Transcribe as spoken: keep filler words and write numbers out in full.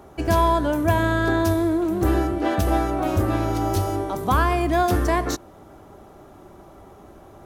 all around, a vital touch.